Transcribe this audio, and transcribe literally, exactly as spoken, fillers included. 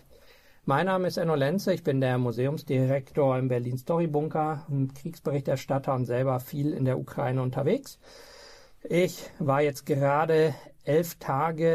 Mein Name ist Enno Lenze, ich bin der Museumsdirektor im Berlin Storybunker, ein Kriegsberichterstatter und selber viel in der Ukraine unterwegs. Ich war jetzt gerade elf Tage